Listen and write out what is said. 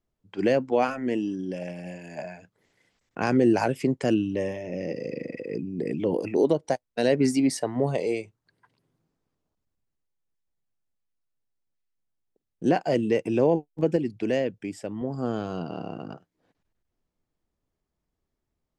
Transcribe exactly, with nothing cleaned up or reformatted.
دولاب واعمل آه، اعمل، عارف انت ال- ال- ال- الاوضه بتاعت الملابس دي بيسموها ايه؟ لا، اللي اللي هو بدل الدولاب بيسموها.